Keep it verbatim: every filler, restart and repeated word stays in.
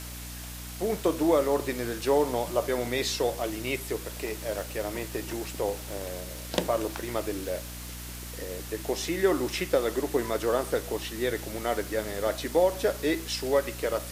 Punto due all'ordine del giorno l'abbiamo messo all'inizio perché era chiaramente giusto eh, farlo prima del, eh, del Consiglio, l'uscita dal gruppo di maggioranza del consigliere comunale Diana Raci Borgia e sua dichiarazione.